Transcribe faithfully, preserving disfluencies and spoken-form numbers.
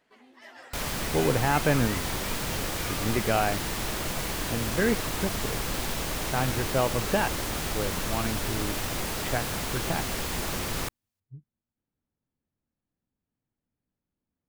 What would happen is you'd meet a guy and very quickly find yourself obsessed with wanting to check for text.